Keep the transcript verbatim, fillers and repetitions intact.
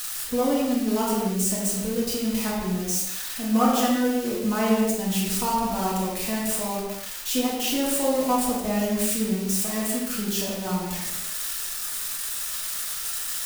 glowing and loving in sensibility and happiness, and more generally admired than she thought about or cared for, she had cheerful, overbearing feelings for every creature around her.